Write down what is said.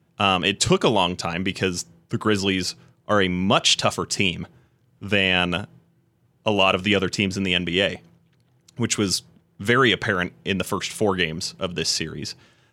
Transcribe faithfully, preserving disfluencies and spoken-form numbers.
Um, it took a long time because the Grizzlies are a much tougher team than a lot of the other teams in the N B A, which was very apparent in the first four games of this series.